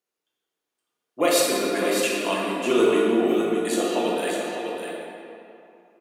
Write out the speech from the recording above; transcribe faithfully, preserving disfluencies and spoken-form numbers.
West of the village, on Gilleby Moor, is a holiday.